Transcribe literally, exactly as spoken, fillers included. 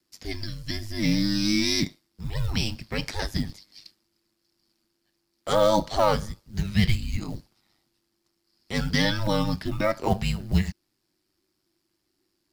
It's time to visit Moonmink, my cousin. I'll pause the video. And then when we come back, I'll be with